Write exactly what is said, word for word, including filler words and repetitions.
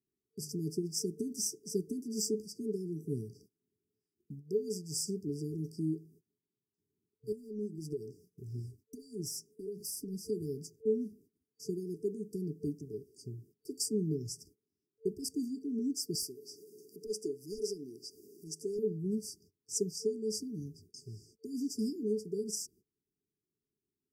estimativa de setenta, setenta discípulos que andavam com ele. Doze discípulos eram que eram amigos dele. Uhum. Três eram mais chegados. Um chegava até deitando no peito dele. Sim. O que isso me mostra? Depois convivi com muitas pessoas. Depois teve vários amigos. Mas tem alguns que são cheios desse momento. Então a gente realmente deve